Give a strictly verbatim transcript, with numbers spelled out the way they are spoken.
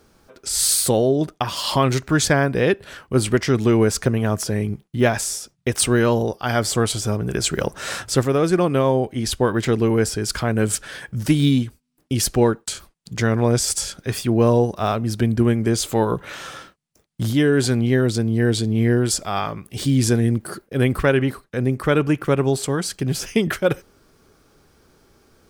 sold a hundred percent it was Richard Lewis coming out saying, yes, it's real. I have sources telling me that it's real. So for those who don't know esport, Richard Lewis is kind of the esport journalist, if you will. Um, he's been doing this for years and years and years and years. Um, he's an inc- an incredibly an incredibly credible source. Can you say incredible?